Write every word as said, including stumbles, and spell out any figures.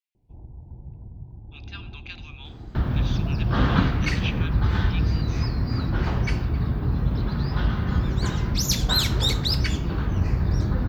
En termes d'encadrement, elles seront dépendantes des sages-femmes qui y exercent.